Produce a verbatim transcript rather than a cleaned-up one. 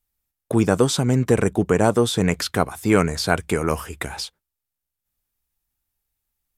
cuidadosamente recuperados en excavaciones arqueológicas.